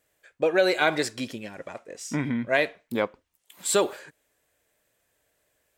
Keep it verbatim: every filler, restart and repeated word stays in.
But really, I'm just geeking out about this, mm-hmm. right? Yep. So